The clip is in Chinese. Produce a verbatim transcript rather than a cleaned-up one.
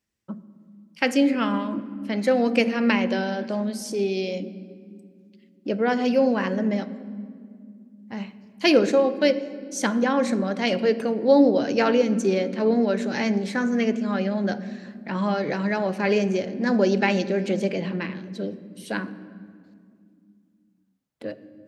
他经常，反正我给他买的东西，也不知道他用完了没有。哎，他有时候会想要什么，他也会跟问我要链接。他问我说：“哎，你上次那个挺好用的。”然后，然后让我发链接。那我一般也就是直接给他买了，就算了。对。